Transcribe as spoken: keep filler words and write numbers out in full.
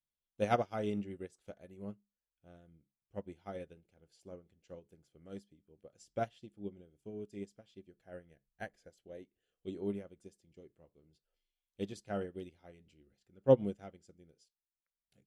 they have a high injury risk for anyone, um, probably higher than kind of slow and controlled things for most people, but especially for women over forty, especially if you're carrying excess weight or you already have existing joint problems, they just carry a really high injury risk. And the problem with having something that's like